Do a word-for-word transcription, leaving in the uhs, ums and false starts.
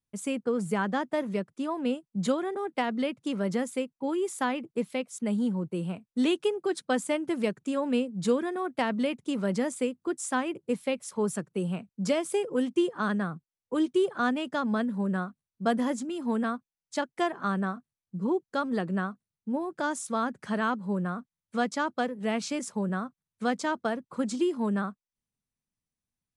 से तो ज्यादातर व्यक्तियों में जोरनो टैबलेट की वजह से कोई साइड इफेक्ट्स नहीं होते हैं, लेकिन कुछ परसेंट व्यक्तियों में जोरनो टैबलेट की वजह से कुछ साइड इफेक्ट्स हो सकते हैं, जैसे उल्टी आना, उल्टी आने का मन होना, बदहजमी होना, चक्कर आना, भूख कम लगना, मुंह का स्वाद खराब होना, त्वचा पर रैशेस होना, त्वचा पर खुजली होना,